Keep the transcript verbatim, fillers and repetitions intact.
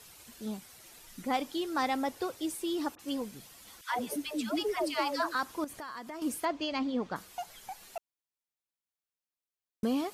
सकती हैं। घर की मरम्मत तो इसी हफ्ते होगी और इसमें जो भी खर्च आएगा आपको उसका आधा हिस्सा देना ही होगा। मैं